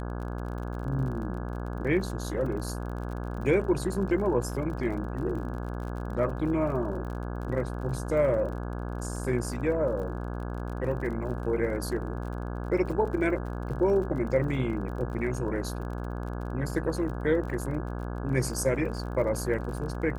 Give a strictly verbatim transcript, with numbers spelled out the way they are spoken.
Mm, redes sociales. Ya de por sí es un tema bastante amplio. Darte una respuesta sencilla, creo que no podría decirlo. Pero te puedo opinar, te puedo comentar mi opinión sobre esto. En este caso creo que son necesarias para ciertos aspectos